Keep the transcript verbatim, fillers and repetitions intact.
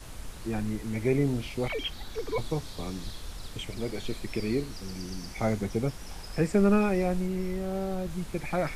يعني مجالي مش وحش خالص، مش محتاج اشفت كارير حاجه زي كده، بحيث ان انا يعني آه، دي كانت حاجه